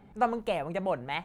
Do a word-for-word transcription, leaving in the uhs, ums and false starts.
ตอนมึงแก่มึงจะบ่นไหม